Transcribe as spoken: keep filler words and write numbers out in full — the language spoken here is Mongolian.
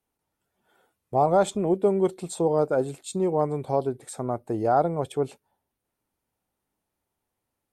Маргааш нь үд өнгөртөл суугаад ажилчны гуанзанд хоол идэх санаатай яаран очвол.